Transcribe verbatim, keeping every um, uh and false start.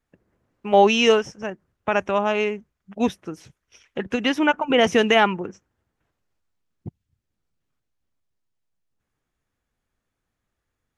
movidos, o sea, para todos hay gustos. El tuyo es una combinación de ambos.